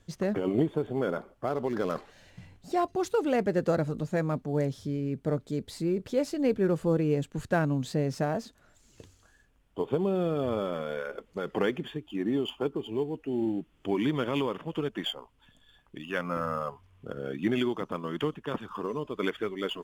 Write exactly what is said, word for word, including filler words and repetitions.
Είστε? Καλή σας ημέρα. Πάρα πολύ καλά. Για πώς το βλέπετε τώρα αυτό το θέμα που έχει προκύψει, ποιες είναι οι πληροφορίες που φτάνουν σε εσάς? Το θέμα προέκυψε κυρίως φέτος λόγω του πολύ μεγάλου αριθμού των αιτήσεων. Για να ε, γίνει λίγο κατανοητό ότι κάθε χρόνο, τα τελευταία τουλάχιστον